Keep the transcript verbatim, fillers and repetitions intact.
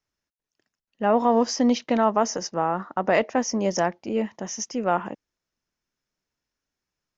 Laura wusste nicht genau, was es war, aber etwas in ihr sagte ihr, dass es die Wahrheit war.